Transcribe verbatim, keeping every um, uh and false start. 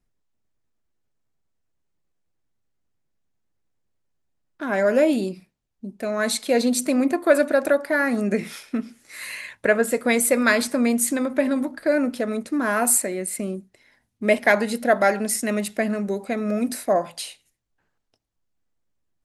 Ah, olha aí. Então, acho que a gente tem muita coisa para trocar ainda. Para você conhecer mais também do cinema pernambucano, que é muito massa. E, assim, o mercado de trabalho no cinema de Pernambuco é muito forte.